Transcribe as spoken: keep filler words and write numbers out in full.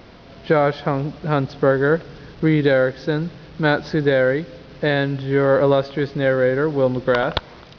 Josh Huntsberger, Reed Erickson, Matt Suderi, and your illustrious narrator, Will McGrath.